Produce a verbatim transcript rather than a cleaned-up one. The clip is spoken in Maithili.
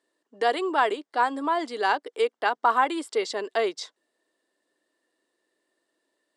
दरिङबाडी कान्धमाल जिलाक एकटा पहाड़ी स्टेशन अछि।